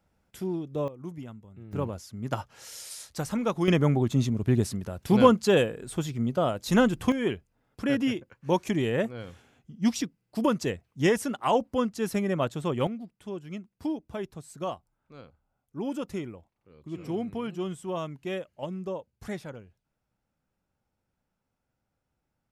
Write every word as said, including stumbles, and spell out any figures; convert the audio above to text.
To the Ruby 한번 음. 들어봤습니다. 자, 삼가 고인의 명복을 진심으로 빌겠습니다. 두 네. 번째 소식입니다. 지난주 토요일 프레디 머큐리의 네. 육십구 번째, 육십구 번째 생일에 맞춰서 영국 투어 중인 푸 파이터스가 네. 로저 테일러 그렇죠. 그리고 존 폴 존스와 함께 언더 프레셔를